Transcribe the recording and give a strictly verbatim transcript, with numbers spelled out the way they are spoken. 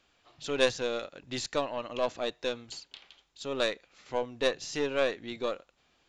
so there's a discount on a lot of items. So like from that sale, right, we got